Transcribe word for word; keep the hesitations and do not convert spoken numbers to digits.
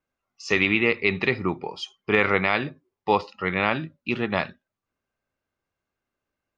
Se divide en tres grupos: pre-renal, post-renal y renal.